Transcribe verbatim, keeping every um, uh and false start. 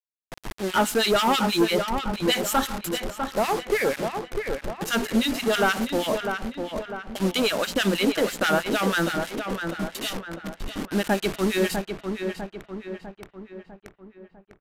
Alltså jag har blivit besatt. Ja, kul. Så att nu vill jag lära på om det och känner lite så att ja men ja men med tanke på hur tanke på hur tanke på hur tanke på hur tanke på hur